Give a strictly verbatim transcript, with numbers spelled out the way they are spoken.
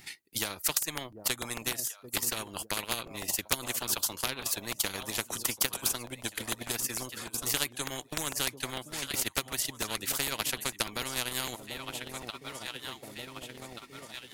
Il y a forcément Thiago Mendes, et ça on en reparlera, mais c'est pas un défenseur central. Ce mec a déjà coûté quatre ou cinq buts depuis le début de la saison, directement ou indirectement, et c'est pas possible d'avoir des frayeurs à chaque fois que t'as un ballon aérien ou à chaque fois que t'as un ballon aérien.